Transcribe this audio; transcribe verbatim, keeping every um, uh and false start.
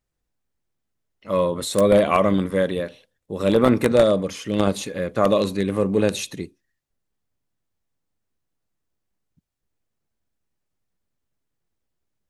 اه بس هو جاي اعاره من فياريال، وغالبا كده برشلونه هتش... آه، بتاع ده، قصدي ليفربول هتشتريه.